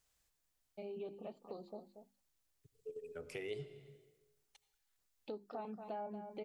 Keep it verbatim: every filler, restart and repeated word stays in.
eh, y otras cosas. Ok. Tu cantante